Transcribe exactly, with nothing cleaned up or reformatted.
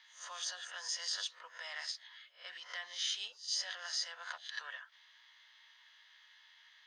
forces franceses properes, evitant així ser la seva captura.